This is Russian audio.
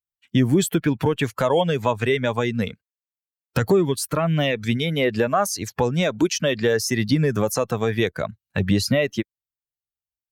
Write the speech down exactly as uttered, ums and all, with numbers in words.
и выступил против короны во время войны. Такое вот странное обвинение для нас и вполне обычное для середины двадцатого века, объясняет